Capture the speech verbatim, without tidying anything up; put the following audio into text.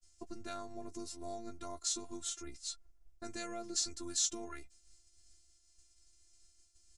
up and down one of those long and dark Soho streets, and there I listened to his story.